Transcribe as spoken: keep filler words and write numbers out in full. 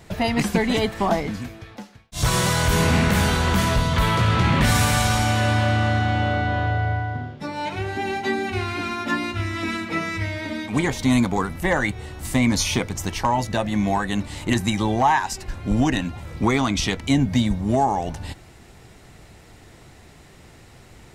Famous thirty-eight voyage. We are standing aboard a very famous ship. It's the Charles W. Morgan. It is the last wooden whaling ship in the world.